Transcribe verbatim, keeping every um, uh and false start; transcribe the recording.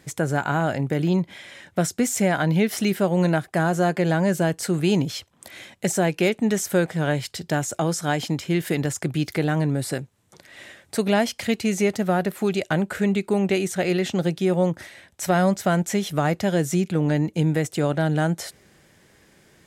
Mister Saar in Berlin. Was bisher an Hilfslieferungen nach Gaza gelange, sei zu wenig. Es sei geltendes Völkerrecht, dass ausreichend Hilfe in das Gebiet gelangen müsse. Zugleich kritisierte Wadefuhl die Ankündigung der israelischen Regierung, zweiundzwanzig weitere Siedlungen im Westjordanland